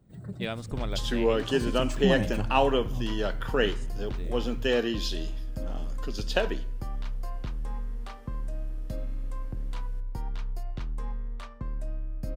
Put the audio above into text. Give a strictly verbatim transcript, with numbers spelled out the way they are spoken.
Llegamos como a las to uh, get it unpacked and out of the uh, crate. It sí. wasn't that easy because uh, it's heavy.